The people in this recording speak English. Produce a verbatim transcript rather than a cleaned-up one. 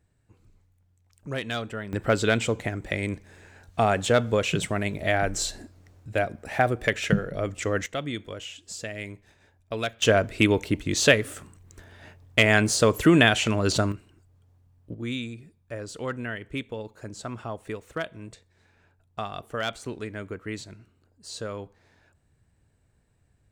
right now during the presidential campaign, uh, Jeb Bush is running ads that have a picture of George W. Bush saying, "Elect Jeb, he will keep you safe." And so through nationalism, we as ordinary people can somehow feel threatened uh, for absolutely no good reason. So